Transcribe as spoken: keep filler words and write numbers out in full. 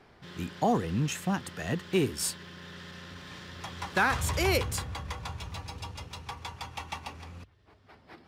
The orange flatbed is. That's it!